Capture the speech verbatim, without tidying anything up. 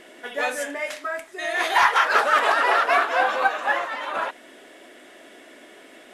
It doesn't make much sense.